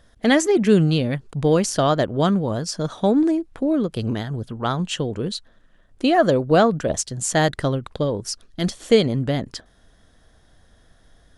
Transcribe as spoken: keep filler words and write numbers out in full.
And as they drew near, the boy saw that one was a homely, poor-looking man with round shoulders, the other well-dressed in sad-colored clothes, and thin and bent.